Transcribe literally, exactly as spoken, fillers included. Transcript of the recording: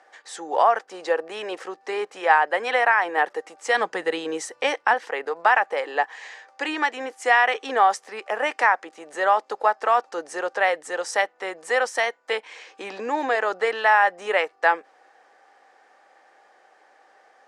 Su orti, giardini, frutteti a Daniele Reinhardt, Tiziano Pedrinis e Alfredo Baratella. Prima di iniziare i nostri recapiti, zero otto quattro otto zero tre zero sette zero sette, il numero della diretta.